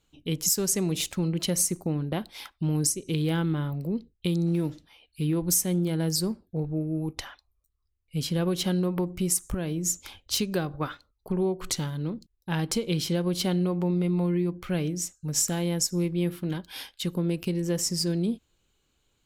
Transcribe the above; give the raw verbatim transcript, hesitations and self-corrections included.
ekisoose mu kitundu kya Sikonda mu nsi ey'amangu ennyo ey'obusannyalazo obuwuuta. Ekirabo kya Nobel Peace Prize kigabwa ku Lwokutaano ate ekirabo kya Nobel Memorial Prize mu ssaayansi w'ebyenfuna kikomekkereza sizoni